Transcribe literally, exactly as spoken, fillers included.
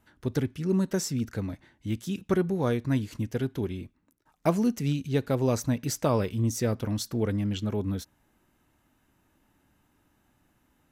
потерпілими та свідками, які перебувають на їхній території. А в Литві, яка, власне, і стала ініціатором створення міжнародної